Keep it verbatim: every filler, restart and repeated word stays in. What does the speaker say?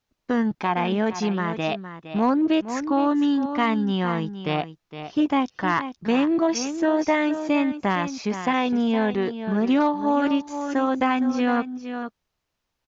分からよじまで、紋別公民館において、日高弁護士相談センター主催による無料法律相談所